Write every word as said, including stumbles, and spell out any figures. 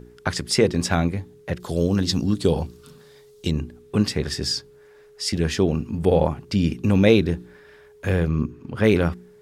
acceptere den tanke, at corona ligesom udgjorde en undtagelsessituation, hvor de normale øh, regler